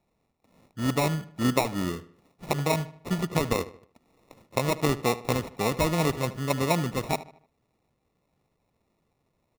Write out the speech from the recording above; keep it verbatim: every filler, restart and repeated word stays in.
유단, 유다그, 삼단, 피지컬들, 장갑표에서 전액스포, 짜증나는 시간 중간대가 문자 사.